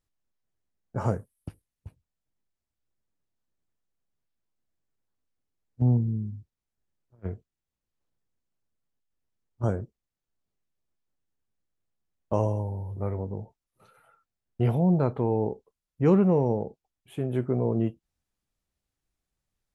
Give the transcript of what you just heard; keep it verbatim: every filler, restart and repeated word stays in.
はい。うん。はい。はい。ああ、なるほど。日本だと、夜の新宿の日